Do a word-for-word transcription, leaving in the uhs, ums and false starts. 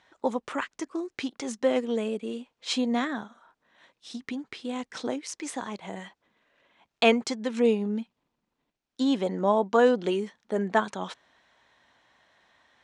of a practical Petersburg lady, she now, keeping Pierre close beside her, entered the room even more boldly than that of